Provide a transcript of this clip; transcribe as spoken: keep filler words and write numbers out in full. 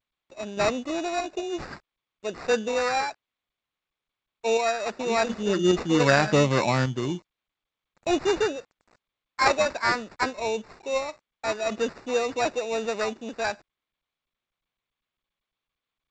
and then do the rankings, which should be a wrap. Or if you want to do a wrap over R and B. It's just a, I guess I'm I'm old school, and it just feels like it was a rankings wrap.